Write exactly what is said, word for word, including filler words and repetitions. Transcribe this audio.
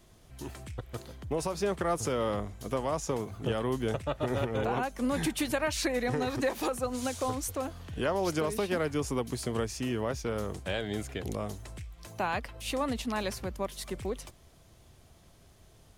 Ну, совсем вкратце, это Васил, я Руби. Так, ну чуть-чуть расширим наш диапазон знакомства. Я в Владивостоке родился, допустим, в России, Вася... Я в Минске. Да. Так, с чего начинали свой творческий путь?